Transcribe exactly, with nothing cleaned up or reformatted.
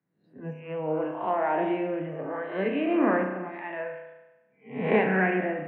in this deal, well, what does Colorado do? Does it warrant litigating, or is someone kind of getting ready to